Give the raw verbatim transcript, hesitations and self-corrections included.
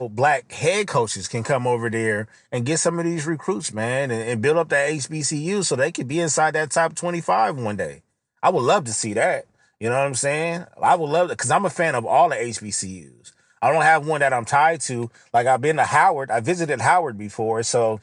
black head coaches can come over there and get some of these recruits, man, and, and build up that H B C U so they could be inside that top twenty-five one day. I would love to see that. You know what I'm saying? I would love it because I'm a fan of all the H B C Us. I don't have one that I'm tied to. Like, I've been to Howard. I visited Howard before, so